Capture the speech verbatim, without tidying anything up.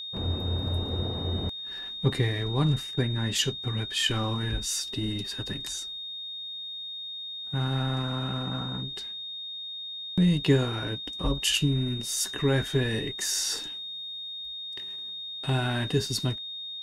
Okay, one thing I should perhaps show is the settings. And we got options, graphics. Uh, this is my